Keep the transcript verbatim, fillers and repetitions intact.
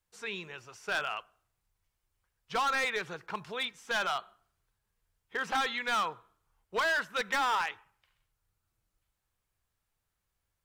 scene is a setup. John eight is a complete setup. Here's how you know. Where's the guy?